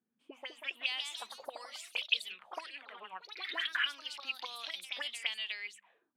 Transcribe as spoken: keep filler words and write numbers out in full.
Well, yes, of course, it is important that we have good Congress people and good senators,